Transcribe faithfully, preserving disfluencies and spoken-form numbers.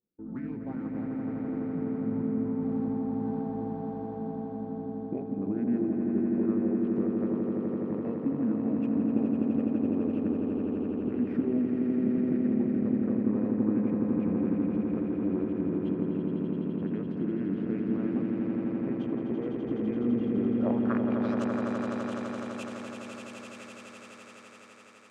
Real fireball. Welcome to Radio Fireballs Back. I've been your host for twelve minutes for the rest of today's show. Take a look at how counter operations is related to technical readiness. My guest today is Hank Raymond. Hank spent the last ten years as helicopter.